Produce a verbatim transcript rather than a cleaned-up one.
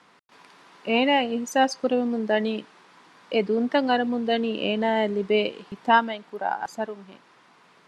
އޭނާއަށް އިޙްސާސްކުރެވުމުން ދަނީ އެ ދުންތައް އަރަމުން ދަނީ އޭނާއަށް ލިބޭ ހިތާމައިން ކުރާ އަސަރުން ހެން